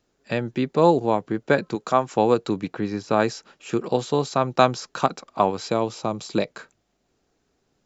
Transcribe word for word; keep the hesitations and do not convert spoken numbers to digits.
and people who are prepared to come forward to be criticised should also sometimes cut ourselves some slack